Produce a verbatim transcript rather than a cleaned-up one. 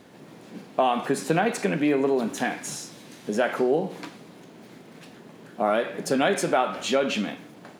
Because um, tonight's going to be a little intense. Is that cool? All right. Tonight's about judgment.